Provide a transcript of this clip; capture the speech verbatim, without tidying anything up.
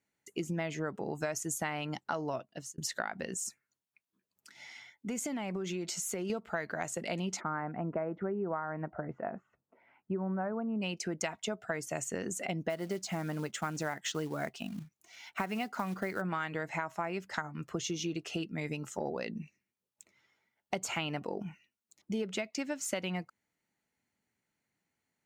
is measurable versus saying a lot of subscribers. This enables you to see your progress at any time and gauge where you are in the process. You will know when you need to adapt your processes and better determine which ones are actually working. Having a concrete reminder of how far you've come pushes you to keep moving forward. Attainable. The objective of setting a